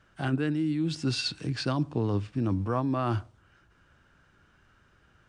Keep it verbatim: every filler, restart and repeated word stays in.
And then he used this example of, you know, Brahma